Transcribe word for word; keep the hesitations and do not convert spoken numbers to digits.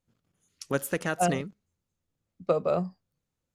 What's the cat's uh, name? Bobo.